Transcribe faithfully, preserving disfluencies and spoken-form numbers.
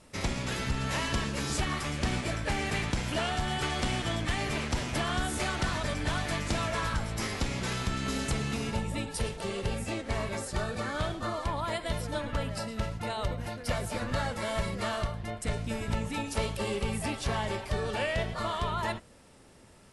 Try to cool it.